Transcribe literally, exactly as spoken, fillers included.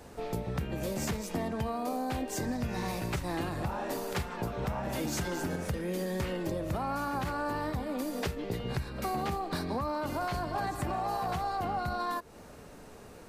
This is that once in a lifetime. This is the thrill divine. Oh, what's more?